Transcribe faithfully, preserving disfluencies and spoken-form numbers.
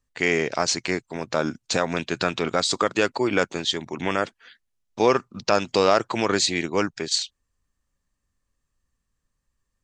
que hace que como tal se aumente tanto el gasto cardíaco y la tensión pulmonar por tanto dar como recibir golpes.